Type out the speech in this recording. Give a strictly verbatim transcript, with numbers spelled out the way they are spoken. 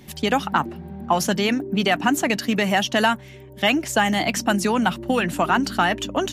jedoch ab. Außerdem, wie der Panzergetriebehersteller Renk seine Expansion nach Polen vorantreibt und